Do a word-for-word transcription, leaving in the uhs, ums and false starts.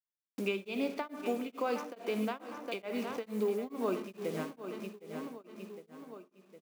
Gehienetan publikoa izaten da erabiltzen dugun goitizena.